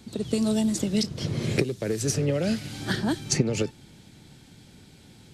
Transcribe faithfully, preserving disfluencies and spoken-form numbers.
Pero tengo ganas de verte. ¿Qué le parece, señora? Ajá. Si nos